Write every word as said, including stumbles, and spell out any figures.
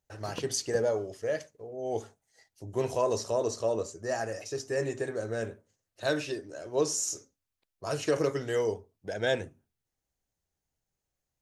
مع شيبس كده بقى وفراخ، اوه. في الجون خالص خالص خالص، دي يعني احساس تاني تاني بامانه. تفهمش. بص، ما عادش كده اكلها كل يوم بامانه.